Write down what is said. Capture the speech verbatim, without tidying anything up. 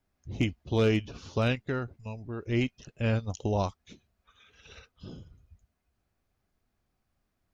He played flanker, number eight and lock.